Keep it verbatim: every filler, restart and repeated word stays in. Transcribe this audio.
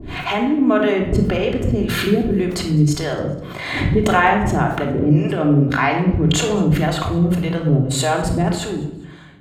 Han måtte tilbagebetale flere beløb til ministeriet. Det drejer sig blandt andet om en regning på to hundrede og halvfjerds kroner for det, der hedder Sørens værtshus,